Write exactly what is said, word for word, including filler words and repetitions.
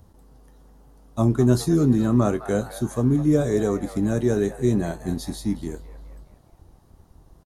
Aunque nacido en Dinamarca, su familia era originaria de Enna en Sicilia.